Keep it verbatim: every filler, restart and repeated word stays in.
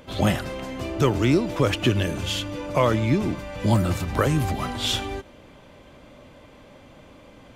when. The real question is, are you one of the brave ones?